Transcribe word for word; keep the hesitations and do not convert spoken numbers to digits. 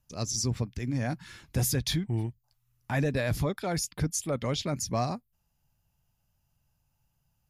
also so vom Ding her, dass der Typ mhm. einer der erfolgreichsten Künstler Deutschlands war.